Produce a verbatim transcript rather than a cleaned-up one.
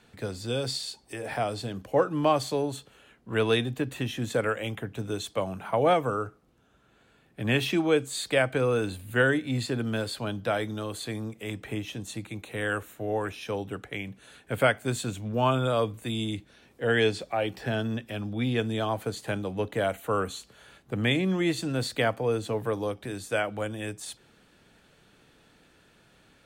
because this it has important muscles related to tissues that are anchored to this bone. However, an issue with scapula is very easy to miss when diagnosing a patient seeking care for shoulder pain. In fact, this is one of the areas I tend and we in the office tend to look at first. The main reason the scapula is overlooked is that when it's